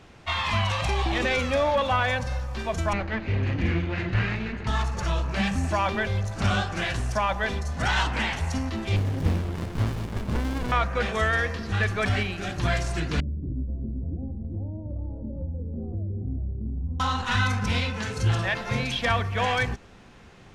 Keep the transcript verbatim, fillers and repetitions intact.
In a new alliance for progress. Progress. Progress. Progress. Progress. Our good words, the good deeds. Good words, the good. All our neighbors know that we shall join.